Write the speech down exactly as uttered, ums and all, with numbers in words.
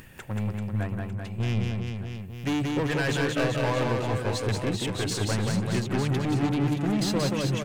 twenty nineteen. The organizers of our local festivities, Chris Lang, is going to be leading three selections